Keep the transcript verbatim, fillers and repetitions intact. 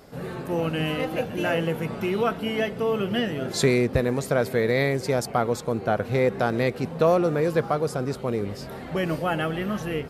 Con eh, la, el efectivo aquí hay todos los medios. Sí, tenemos transferencias, pagos con tarjeta, Nequi, todos los medios de pago están disponibles. Bueno, Juan, háblenos de